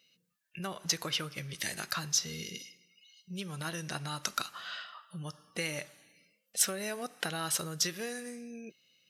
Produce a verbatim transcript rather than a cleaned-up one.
の自己表現みたいな感じにもなるんだなとか思って、それを思ったらその自分